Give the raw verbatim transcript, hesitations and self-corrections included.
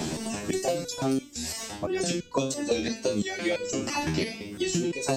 일단 참 어려질 것 정도였던 이야기와 좀 다르게 예수님께서